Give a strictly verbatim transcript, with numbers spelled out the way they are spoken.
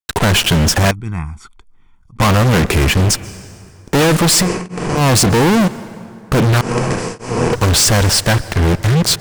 questions have been asked. Upon other occasions, they have received plausible but not or satisfactory answers.